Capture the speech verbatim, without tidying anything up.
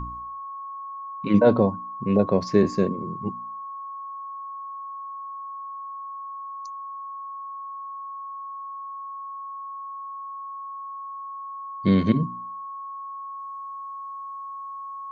D'accord, d'accord, c'est, c'est... Mhm.